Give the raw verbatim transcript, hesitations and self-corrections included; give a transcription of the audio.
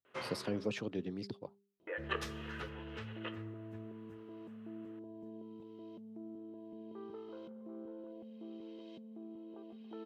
Ça sera une voiture de deux mille trois.